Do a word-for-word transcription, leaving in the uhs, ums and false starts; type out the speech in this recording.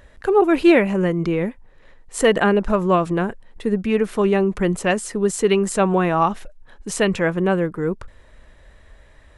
"Come over here, Helene dear," said Anna Pavlovna to the beautiful young princess who was sitting some way off, the center of another group.